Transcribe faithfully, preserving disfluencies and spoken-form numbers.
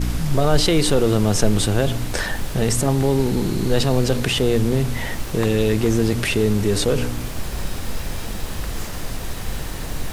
Bana şey sor o zaman sen bu sefer. İstanbul yaşanılacak bir şehir mi, e, gezilecek bir şehir mi diye sor.